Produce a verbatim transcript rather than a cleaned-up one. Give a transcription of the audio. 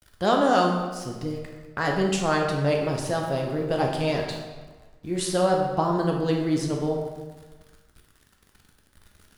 Don't know, said Dick. I've been trying to make myself angry, but I can't. You're so abominably reasonable.